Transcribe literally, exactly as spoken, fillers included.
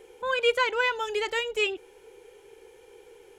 โอ้ยดีใจด้วยอะมึงดีใจด้วยจริงๆ